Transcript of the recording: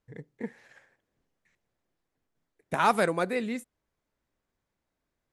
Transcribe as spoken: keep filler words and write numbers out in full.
Tava, era uma delícia.